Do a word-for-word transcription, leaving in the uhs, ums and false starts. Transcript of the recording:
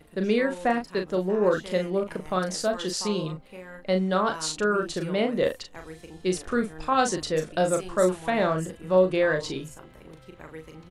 The mere fact that the Lord can look upon such a scene and not stir to mend it is proof positive of a profound vulgarity.